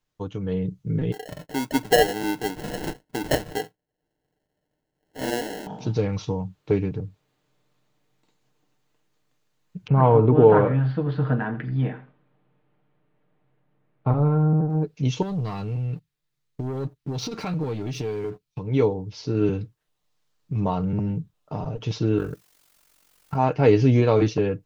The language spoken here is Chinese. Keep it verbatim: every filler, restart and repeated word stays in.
我就没没不不带人物可以可以看破。是这样说，对对对。那如果大学是不是很难毕业啊？呃，你说难，我我是看过有一些朋友是蛮啊、就是他他也是遇到一些